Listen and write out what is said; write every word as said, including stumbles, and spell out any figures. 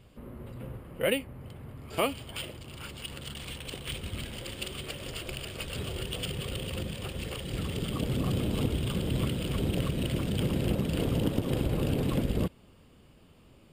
Ready? Huh?